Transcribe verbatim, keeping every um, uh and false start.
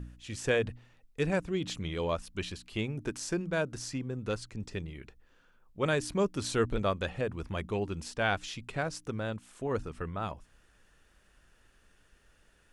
She said, "It hath reached me, O auspicious king, that Sinbad the seaman thus continued. When I smote the serpent on the head with my golden staff, she cast the man forth of her mouth.